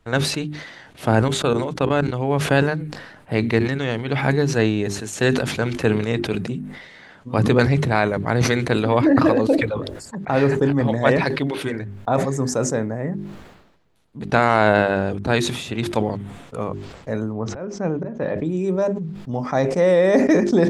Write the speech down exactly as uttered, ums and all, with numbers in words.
نفسي. فهنوصل لنقطة بقى ان هو فعلا هيتجننوا يعملوا حاجة زي سلسلة افلام ترمينيتور دي، وهتبقى نهاية العالم. عارف انت اللي هو احنا خلاص كده بقى، عارف فيلم هم النهاية؟ اتحكموا فينا. عارف قصدي مسلسل النهاية؟ بتاع بتاع يوسف الشريف طبعا. اه. المسلسل ده تقريبا محاكاة